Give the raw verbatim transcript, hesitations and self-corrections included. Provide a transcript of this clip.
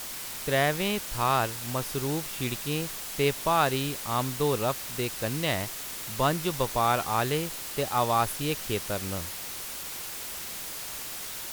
त्रैवै थाह्‌र मसरूफ शिड़कें ते भारी आमदोरफ्त दे कन्नै बंज-बपार आह्‌ले ते आवासीय खेतर न।